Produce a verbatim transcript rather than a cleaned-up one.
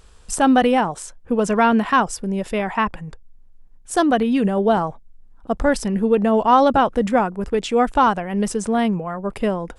Somebody else who was around the house when the affair happened. Somebody you know well. A person who would know all about the drug with which your father and Missus Langmore were killed.